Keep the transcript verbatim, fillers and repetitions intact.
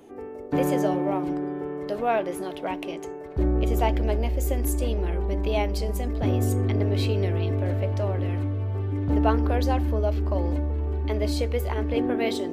This is all wrong. The world is not ragged. It is like a magnificent steamer with the engines in place and the machinery in perfect order. The bunkers are full of coal, and the ship is amply provisioned